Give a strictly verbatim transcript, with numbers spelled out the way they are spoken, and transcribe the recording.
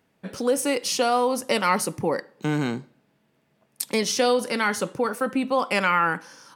Implicit shows in our support. Mm-hmm. It shows in our support for people and our